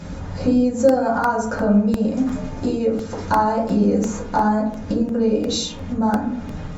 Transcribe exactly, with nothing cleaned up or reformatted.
He then asked me if I is an Englishman.